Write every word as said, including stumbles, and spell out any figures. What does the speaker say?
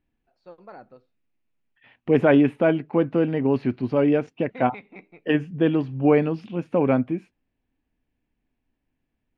Son baratos. Pues ahí está el cuento del negocio. Tú sabías que acá es de los buenos restaurantes.